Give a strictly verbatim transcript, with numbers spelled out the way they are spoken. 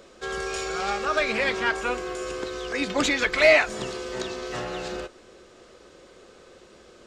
Uh, nothing here, Captain. These bushes are clear.